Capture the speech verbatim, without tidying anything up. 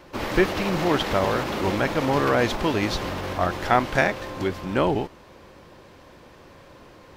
fifteen horsepower Omeka motorized pulleys are compact with no